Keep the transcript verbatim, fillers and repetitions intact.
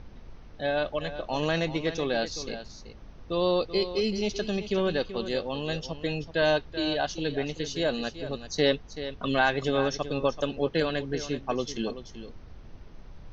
আহ, অনেকটা অনলাইনের দিকে চলে আসছে। তো এই এই জিনিসটা তুমি কিভাবে দেখো, যে অনলাইন শপিংটা কি আসলে বেনিফিশিয়াল, নাকি হচ্ছে আমরা আগে যেভাবে শপিং করতাম ওটাই অনেক বেশি ভালো ছিল?